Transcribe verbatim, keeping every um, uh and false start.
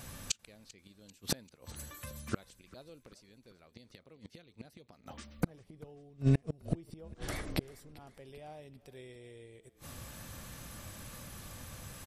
que han seguido en su centro. Lo ha explicado el presidente de la Audiencia Provincial, Ignacio Pando. Han elegido un, un juicio que es una pelea entre